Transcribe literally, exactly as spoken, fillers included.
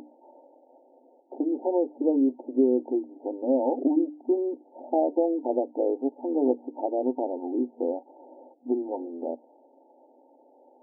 김선호 씨가 유튜브에 글 주셨네요. 울진 사성 바닷가에서 생각 없이 바다를 바라보고 있어요. 물먹는다.